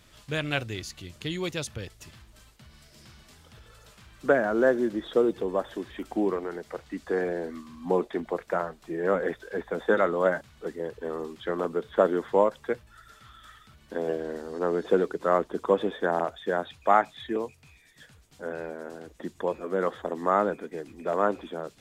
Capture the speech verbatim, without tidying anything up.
Bernardeschi, che Juve ti aspetti? Beh, Allegri di solito va sul sicuro nelle partite molto importanti e, e stasera lo è, perché c'è un avversario forte, eh, un avversario che tra altre cose se ha, se ha spazio eh, ti può davvero far male, perché davanti c'ha